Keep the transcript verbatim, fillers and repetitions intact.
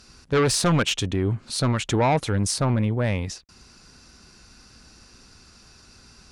There was so much to do, so much to alter in so many ways.